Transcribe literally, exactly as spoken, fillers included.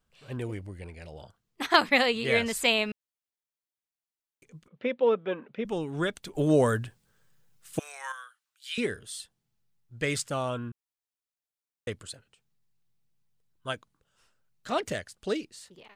I knew we were going to get along. Oh, really? You're yes. in the same. People have been people ripped Ward for years based on a percentage. Like, context, please. Yeah.